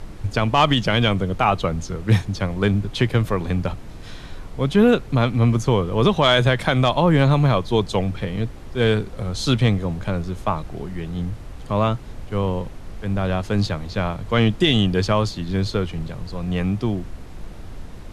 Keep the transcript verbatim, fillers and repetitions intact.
讲芭比讲一讲整个大转折，变成讲 Linda Chicken for Linda， 我觉得蛮蛮不错的。我是回来才看到，哦，原来他们还有做中配，因为这呃试片给我们看的是法国原音。好啦，就跟大家分享一下关于电影的消息，就是社群讲说年度